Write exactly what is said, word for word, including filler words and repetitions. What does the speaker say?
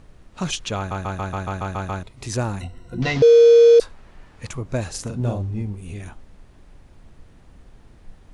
Hush, child, it is I, the name. It were best that none knew me here.